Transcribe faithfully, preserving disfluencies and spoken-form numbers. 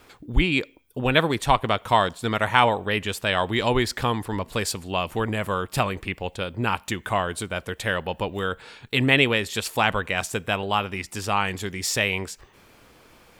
We, whenever we talk about cards, no matter how outrageous they are, we always come from a place of love. We're never telling people to not do cards or that they're terrible, but we're in many ways just flabbergasted that a lot of these designs or these sayings